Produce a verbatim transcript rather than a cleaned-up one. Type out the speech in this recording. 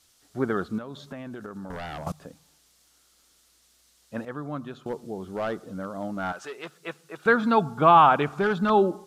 where there is no standard of morality, and everyone just what was right in their own eyes. If, if, if there's no God, if there's no